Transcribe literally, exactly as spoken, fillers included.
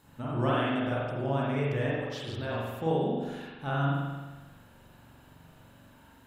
rain about the Waimea Dam, which is now full. Um,